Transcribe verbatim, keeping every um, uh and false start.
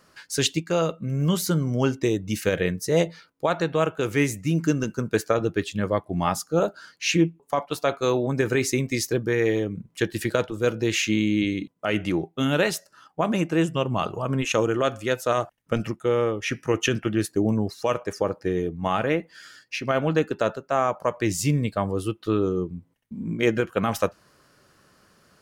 Să știi că nu sunt multe diferențe, poate doar că vezi din când în când pe stradă pe cineva cu mască și faptul ăsta că unde vrei să intri îți trebuie certificatul verde și I D-ul. În rest, oamenii trăiesc normal, oamenii și-au reluat viața pentru că și procentul este unul foarte, foarte mare și mai mult decât atâta, aproape zilnic am văzut, e drept că n-am stat